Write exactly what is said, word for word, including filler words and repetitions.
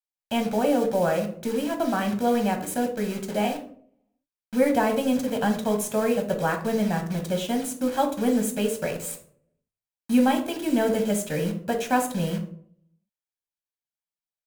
And boy oh boy, do we have a mind-blowing episode for you today? We're diving into the untold story of the Black women mathematicians who helped win the space race. You might think you know the history, but trust me,